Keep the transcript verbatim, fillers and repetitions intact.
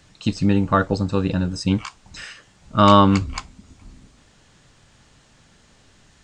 keeps emitting particles until the end of the scene. Um,